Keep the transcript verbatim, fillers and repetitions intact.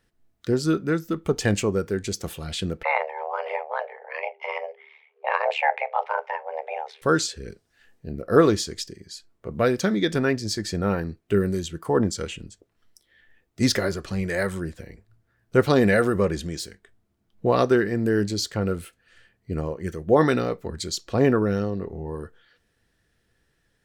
there's a, there's the potential that they're just a flash in the pan. They're a one-hit wonder, right? And yeah, I'm sure people thought that when the Beatles first hit in the early sixties. But by the time you get to nineteen sixty-nine, during these recording sessions, these guys are playing everything. They're playing everybody's music while they're in there just kind of, you know, either warming up or just playing around or